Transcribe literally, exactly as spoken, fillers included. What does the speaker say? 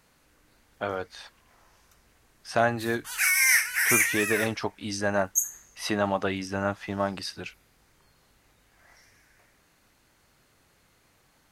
Evet. Sence Türkiye'de en çok izlenen, sinemada izlenen film hangisidir?